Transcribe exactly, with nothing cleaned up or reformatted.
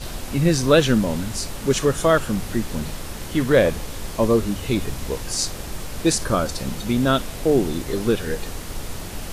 In his leisure moments, which were far from frequent, he read, although he hated books. This caused him to be not wholly illiterate.